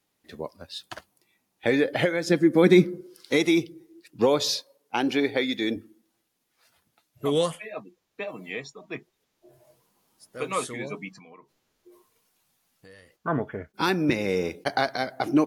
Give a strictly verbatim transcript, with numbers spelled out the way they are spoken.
to work this. How, how is everybody? Eddie, Ross, Andrew, how you doing? Better, better than yesterday. Still but not as good as it'll be tomorrow. Yeah. I'm okay. I'm. Uh, I, I, I've not